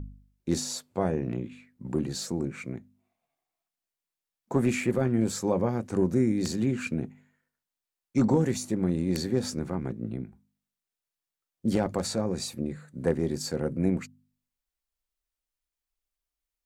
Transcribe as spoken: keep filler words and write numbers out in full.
из спальней были слышны. К увещеванию слова, труды излишны, и горести мои известны вам одним. Я опасалась в них довериться родным,